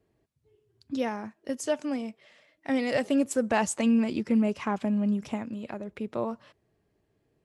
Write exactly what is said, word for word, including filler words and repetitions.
Yeah, it's definitely I mean, I think it's the best thing that you can make happen when you can't meet other people.